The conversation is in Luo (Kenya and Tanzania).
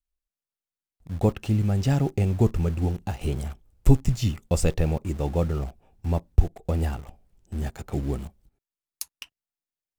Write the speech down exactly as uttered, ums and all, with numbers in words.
Got Kilimanjaro en got maduong' ahinya. Thoth ji osetemo idho godno ma pok onyalo nyaka kawuono.